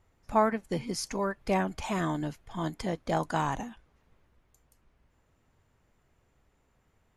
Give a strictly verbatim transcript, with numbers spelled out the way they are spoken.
Part of the historic downtown of Ponta Delgada.